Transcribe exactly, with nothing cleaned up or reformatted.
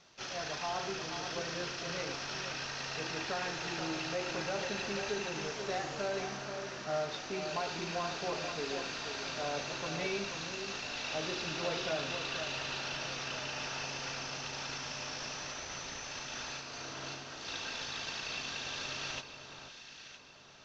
As a hobby, and just what it is for me. If you're trying to make production pieces and your stack cutting, uh, speed might be more important to you. Uh, but for me, I just enjoy cutting.